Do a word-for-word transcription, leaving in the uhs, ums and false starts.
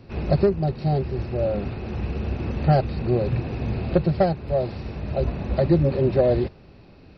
I think my chances were perhaps good, but the fact was I, I didn't enjoy it.